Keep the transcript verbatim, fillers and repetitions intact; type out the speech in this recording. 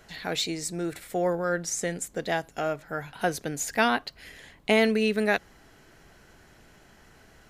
how she's moved forward since the death of her husband, Scott. And we even got